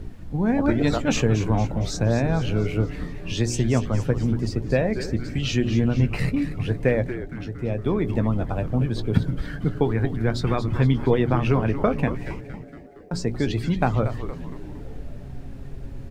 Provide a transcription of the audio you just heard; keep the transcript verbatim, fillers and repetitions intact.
Ouais, bah, bien sûr, je suis allé le voir en concert, je je j'essayais encore une fois d'imiter ses textes et puis je lui ai même écrit quand j'étais quand j'étais ado. Évidemment, il m'a pas répondu parce que le pauvre, il devait recevoir à peu près mille courriers par jour à l'époque. C'est que j'ai fini par, heu